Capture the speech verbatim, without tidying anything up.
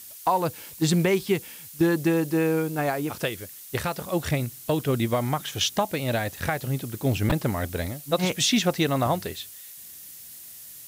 alle... Dus een beetje de... de, de nou ja, je... Wacht even. Je gaat toch ook geen auto die waar Max Verstappen in rijdt... ga je toch niet op de consumentenmarkt brengen? Dat nee. is precies wat hier aan de hand is.